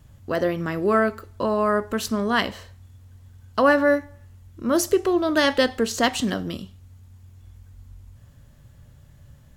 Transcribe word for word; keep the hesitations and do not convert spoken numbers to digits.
whether in my work or personal life. However, most people don't have that perception of me.